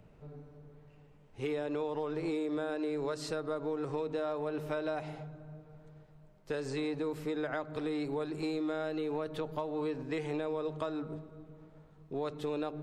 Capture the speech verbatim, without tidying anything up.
هي نور الإيمان وسبب الهدى والفلاح، تزيد في العقل والإيمان وتقوي الذهن والقلب وتنقي